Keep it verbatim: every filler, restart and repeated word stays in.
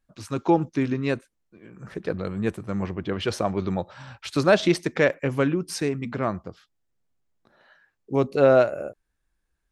знаком ты или нет, хотя, наверное, нет, это, может быть, я вообще сам выдумал, что, знаешь, есть такая эволюция мигрантов. Вот